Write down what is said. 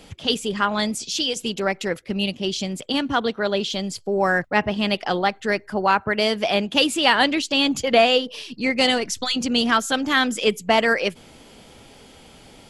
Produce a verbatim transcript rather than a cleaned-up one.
Casey Hollins. She is the Director of Communications and Public Relations for Rappahannock Electric Cooperative. And Casey, I understand today you're going to explain to me how sometimes it's better if